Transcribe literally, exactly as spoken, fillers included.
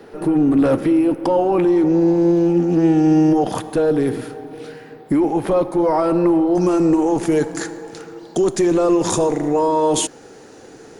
إنكم لفي قول مختلف يؤفك عنه من أفك قتل الخراص